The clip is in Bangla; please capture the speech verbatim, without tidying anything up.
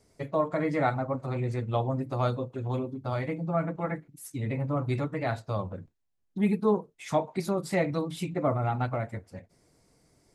তরকারি যে রান্না করতে হলে যে লবণ দিতে হয়, করতে হলুদ দিতে হয়, এটা কিন্তু তোমার একটা পুরো স্কিল, এটা কিন্তু তোমার ভিতর থেকে আসতে হবে। তুমি কিন্তু সবকিছু হচ্ছে একদম শিখতে পারবে না রান্না করার ক্ষেত্রে।